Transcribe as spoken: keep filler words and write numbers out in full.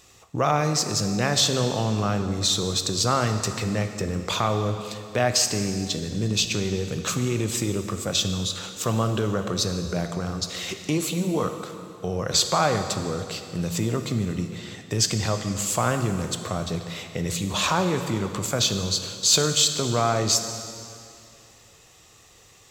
Rise is a national online resource designed to connect and empower backstage and administrative and creative theater professionals from underrepresented backgrounds. If you work or aspire to work in the theater community, this can help you find your next project. And if you hire theater professionals, search the Rise